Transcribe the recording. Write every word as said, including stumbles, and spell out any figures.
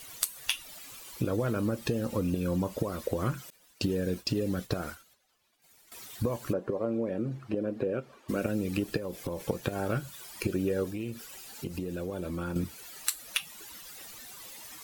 Lawala matin olingo makwakwa, tiere tie matar. Bok la tuaka ngwen, gina dek, marangi gite opoko tara, kirieogi, idie lawala man.